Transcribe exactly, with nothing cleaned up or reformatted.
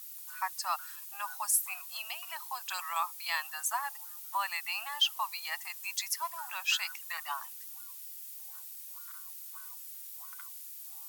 حتی نخستین ایمیل خود را راه بیاندازد، والدینش هویت دیجیتال او را شکل دادند.